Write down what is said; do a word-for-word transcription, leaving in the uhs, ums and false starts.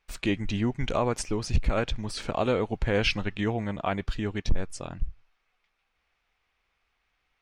Der Kampf gegen die Jugendarbeitslosigkeit muss für alle europäischen Regierungen eine Priorität sein.